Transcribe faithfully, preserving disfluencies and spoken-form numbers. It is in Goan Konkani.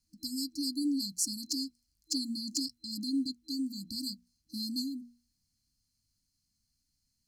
तळ्यात लागून लापसाराच्या चिन्हाच्या आदम दत्तम वाठारात हे नाव